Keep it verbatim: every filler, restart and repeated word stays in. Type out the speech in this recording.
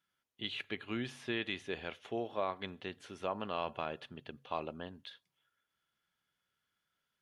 Ich begrüße diese hervorragende Zusammenarbeit mit dem Parlament.